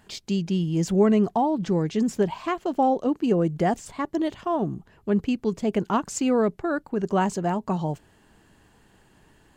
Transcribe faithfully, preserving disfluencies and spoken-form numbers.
H D D is warning all Georgians that half of all opioid deaths happen at home when people take an Oxy or a Perc with a glass of alcohol.